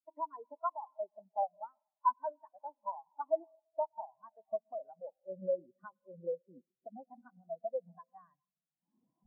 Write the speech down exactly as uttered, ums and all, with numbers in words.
ทำไมฉันก็บอกไปตรงๆว่าเอาถ้ารู้จักเจ้าของก็ให้เจ้าของมาเป็นคนเปิดระบบเองเลยหรือทำเองเลยสิจะไม่ฉันทำทำไมก็เป็นพนักงาน